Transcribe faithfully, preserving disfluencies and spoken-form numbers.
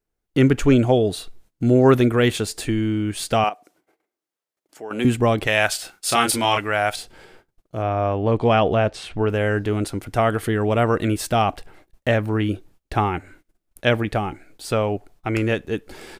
in between holes, more than gracious to stop for a news broadcast, sign some autographs. Uh, local outlets were there doing some photography or whatever, and he stopped every time. Every time. So, I mean, it, it,